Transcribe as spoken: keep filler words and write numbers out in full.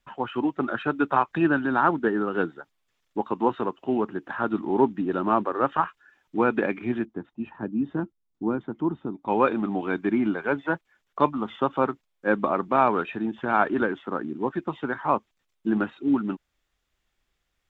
وشروطا أشد تعقيدا للعودة إلى غزة. وقد وصلت قوة الاتحاد الأوروبي إلى معبر رفح وبأجهزة تفتيش حديثة، وسترسل قوائم المغادرين لغزة قبل السفر ب أربعة وعشرين ساعة إلى إسرائيل. وفي تصريحات لمسؤول من